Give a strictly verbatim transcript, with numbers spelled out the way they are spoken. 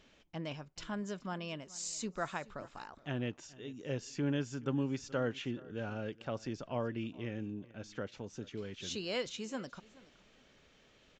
and they have tons of money, and it's super high profile. And it's as soon as the movie starts, she uh, Kelsey's already in a stressful situation. She is. She's in the car.